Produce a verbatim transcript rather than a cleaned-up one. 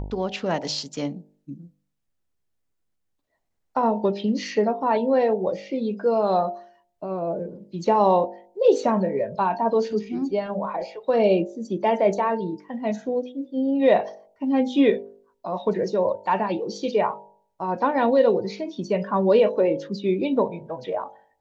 多出来的时间？嗯啊，我平时的话，因为我是一个呃比较内向的人吧，大多数时嗯间我还是会自己待在家里看看书、听听音乐、看看剧，呃，或者就打打游戏这样。啊、当然，为了我的身体健康，我也会出去运动运动这样。